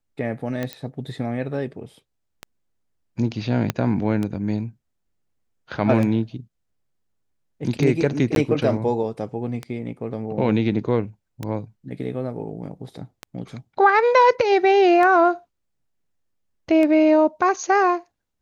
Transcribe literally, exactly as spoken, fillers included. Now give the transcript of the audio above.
que me pones esa putísima mierda y pues. Nicky Jam es tan bueno también. Jamón Vale. Nicky. Es ¿Y que qué, qué Nicky, Nicky artista Nicole escuchás vos? tampoco, tampoco Nicky Nicole tampoco Oh, me Nicky gusta. Nicole. God. Nicky Nicole tampoco me gusta mucho. Cuando te veo, te veo pasar.